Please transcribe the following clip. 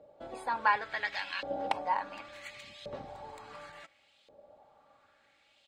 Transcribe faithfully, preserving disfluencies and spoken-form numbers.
Isang balot talaga ang aking ginagamit.